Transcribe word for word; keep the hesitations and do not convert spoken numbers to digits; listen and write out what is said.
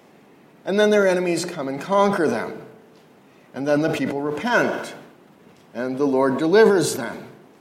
And then their enemies come and conquer them. And then the people repent. And the Lord delivers them.